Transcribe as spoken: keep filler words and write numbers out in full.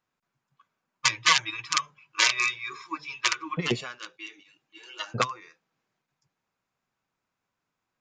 本站名称来源于附近的入列山的别名铃兰高原。